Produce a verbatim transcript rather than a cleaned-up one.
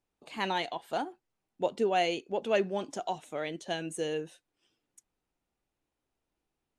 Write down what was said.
can I offer? What do I what do I want to offer in terms of